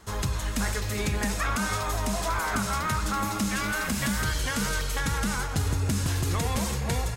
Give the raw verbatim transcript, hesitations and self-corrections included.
like a feeling. Oh, oh, oh, oh, oh, oh, oh, oh.